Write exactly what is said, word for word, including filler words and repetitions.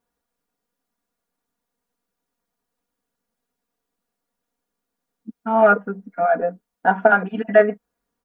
Nossa senhora, a família deve.